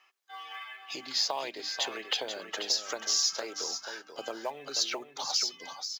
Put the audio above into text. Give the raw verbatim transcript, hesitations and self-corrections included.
He decided to return to his friend's stable by the longest route possible.